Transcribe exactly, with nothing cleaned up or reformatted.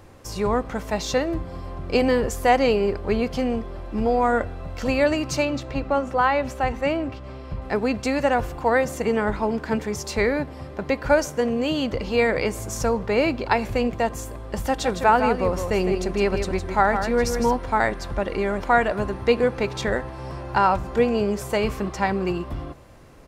It's your profession in a setting where you can more clearly change people's lives, I think. And we do that, of course, in our home countries too, but because the need here is so big, I think that's such, such a, valuable, valuable thing, thing to be able to be, able to be part. part. You're a small part, but you're part of the bigger picture of bringing safe and timely